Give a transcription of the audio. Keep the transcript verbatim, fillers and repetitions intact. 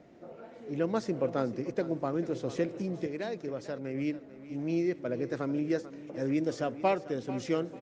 Y lo más importante, este acompañamiento social integral que va a hacer MEVIR y MIDES para que estas familias, la vivienda sea parte de la solución